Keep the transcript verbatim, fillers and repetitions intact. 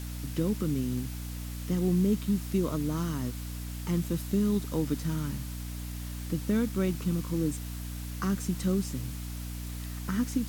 dopamine that will make you feel alive and fulfilled over time. The third brain chemical is oxytocin. Oxytocin